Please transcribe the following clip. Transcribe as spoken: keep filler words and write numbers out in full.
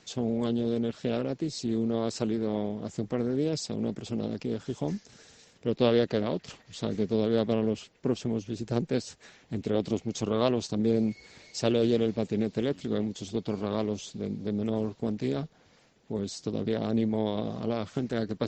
son un año de energía gratis y uno ha salido hace un par de días a una persona de aquí de Gijón, pero todavía queda otro. O sea que todavía para los próximos visitantes, entre otros muchos regalos, también sale ayer el patinete eléctrico, hay muchos otros regalos de, de menor cuantía, pues todavía animo a, a la gente a que pase